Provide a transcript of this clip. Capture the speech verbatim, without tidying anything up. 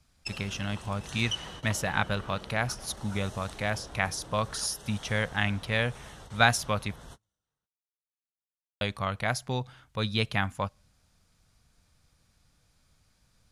اپلیکیشن های پادگیر مثل اپل پادکست، گوگل پادکست، کست باکس، تیچر، انکر و اسپاتیفای کارکسب رو با یکم فاصله